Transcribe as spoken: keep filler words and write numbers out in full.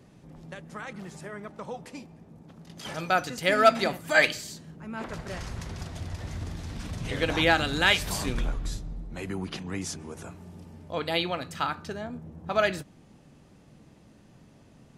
That dragon is tearing up the whole keep. I'm about to tear up your face. I'm out of breath. You're gonna be out of life soon. Cloaks. Maybe we can reason with them. Oh, now you want to talk to them? How about I just...